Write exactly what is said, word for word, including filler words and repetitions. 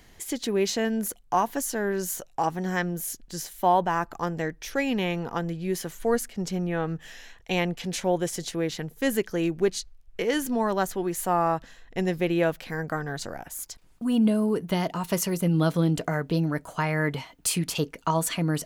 situations, officers oftentimes just fall back on their training on the use of force continuum and control the situation physically, which is more or less what we saw in the video of Karen Garner's arrest. We know that officers in Loveland are being required to take Alzheimer's